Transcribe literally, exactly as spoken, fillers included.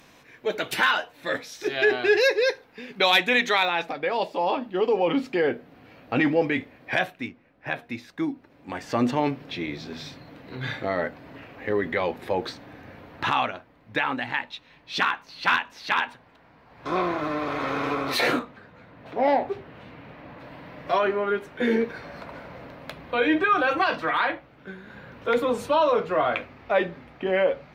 with the pallet first. Yeah. No, I didn't dry last time. They all saw. You're the one who's scared. I need one big hefty, hefty scoop. My son's home? Jesus. All right. Here we go, folks. Powder down the hatch. Shots, shots, shots. Oh, you want to... What are you doing? That's not dry. That's supposed to swallow dry. I can't.